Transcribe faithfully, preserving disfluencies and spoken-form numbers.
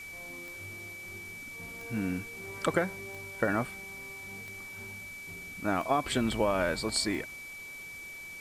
Hmm. Okay. Fair enough. Now, options-wise, let's see.